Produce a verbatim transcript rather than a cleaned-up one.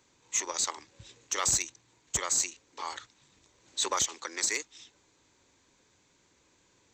सुबह शाम चौरासी चौरासी बार सुबह शाम करने से